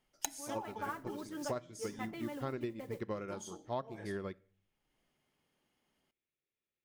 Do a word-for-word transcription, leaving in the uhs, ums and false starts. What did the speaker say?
all the questions, but you, you kind of made me think about it as we're talking here. Like,